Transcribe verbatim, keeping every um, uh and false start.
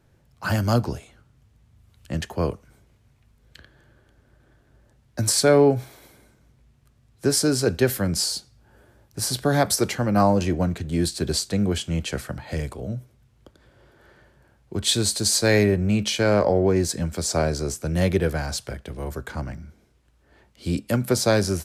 I am ugly, end quote. And so this is a difference. This is perhaps the terminology one could use to distinguish Nietzsche from Hegel, which is to say Nietzsche always emphasizes the negative aspect of overcoming. He emphasizes